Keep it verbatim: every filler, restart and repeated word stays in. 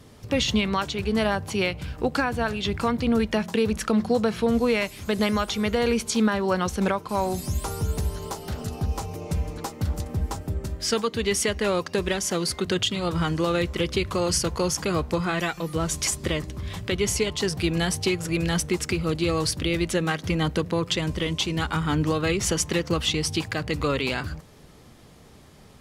Úspešne mladšej generácie ukázali, že kontinuita v prievickom klube funguje, veď najmladší medailisti majú len osem rokov. V sobotu desiateho októbra sa uskutočnilo v Handlovej tretie kolo Sokolského pohára oblasť Stred. päťdesiatšesť gymnastiek z gymnastických oddielov z Prievidze, Martina, Topolčian, Trenčína a Handlovej sa stretlo v šiestich kategóriách.